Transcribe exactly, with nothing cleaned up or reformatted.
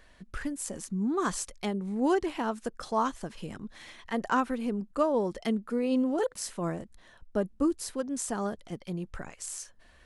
The princess must and would have the cloth of him, and offered him gold and green woods for it, but Boots wouldn't sell it at any price.